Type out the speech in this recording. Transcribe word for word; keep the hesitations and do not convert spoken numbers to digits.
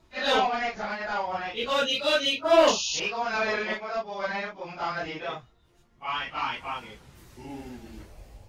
Ito. Connect, sa kanya tao connect. Ikot, ikot, ikot! Ikaw, naririnig mo na po, kanina pumunta ka na dito. Pangit, pangit, pangit.